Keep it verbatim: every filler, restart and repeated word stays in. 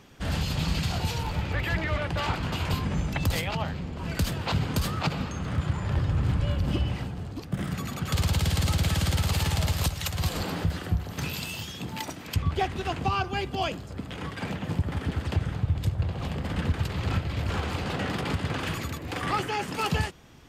Begin your attack! Stay alert. Get to the far waypoint! Hostile spotted!